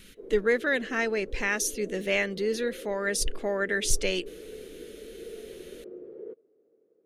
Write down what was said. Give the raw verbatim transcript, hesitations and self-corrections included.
The river and highway pass through the Van Duzer Forest Corridor State